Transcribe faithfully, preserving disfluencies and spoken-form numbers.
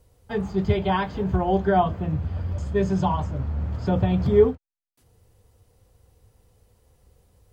To take action for old growth, and this is awesome. So thank you.